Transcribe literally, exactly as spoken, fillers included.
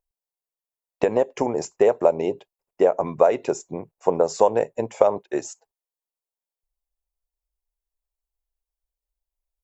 Der Neptun ist der Planet, der am weitesten von der Sonne entfernt ist.